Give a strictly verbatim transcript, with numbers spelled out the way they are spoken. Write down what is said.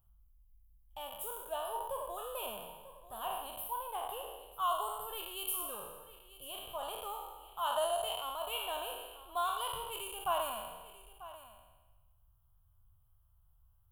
একজন গ্রাহক তো বললেন তার হেডফোনে নাকি আগুন ধরে গিয়েছিল। এর ফলে তো আদালতে আমাদের নামে মামলা ঠুকে দিতে পারে।